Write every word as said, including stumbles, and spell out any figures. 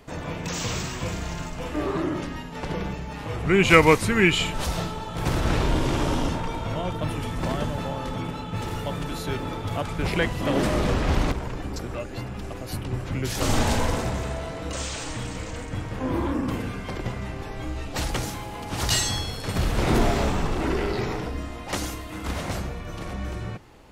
Bin ich aber ziemlich... Ja, kannst du dich mal nochmal noch ein bisschen abgeschleckt da oben. Da hast du Glück.